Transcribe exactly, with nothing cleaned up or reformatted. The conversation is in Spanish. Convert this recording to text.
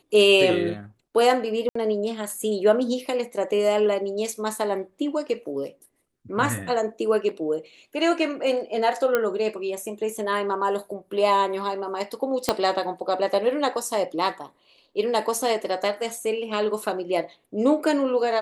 Sí, eh, puedan vivir una niñez así. Yo a mis hijas les traté de dar la niñez más a la antigua que pude, más a la antigua que pude. Creo que en, en, en harto lo logré, porque ya siempre dicen, ay mamá, los cumpleaños, ay mamá, esto con mucha plata, con poca plata. No era una cosa de plata, era una cosa de tratar de hacerles algo familiar. Nunca en un lugar